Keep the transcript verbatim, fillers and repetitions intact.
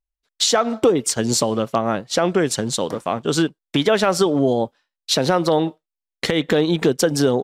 相对成熟的方案，相对成熟的方案就是比较像是我想象中可以跟一个政治人物